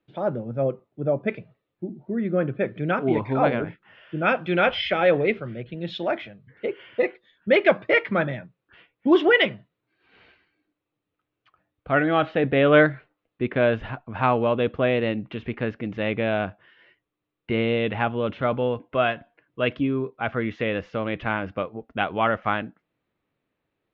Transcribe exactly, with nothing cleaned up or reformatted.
pod though without without picking. Who who are you going to pick? Do not be Ooh, a coward. Do not do not shy away from making a selection. Pick pick make a pick, my man. Who's winning? Part of me wants to say Baylor because of how well they played and just because Gonzaga did have a little trouble. But like you, I've heard you say this so many times, but that water find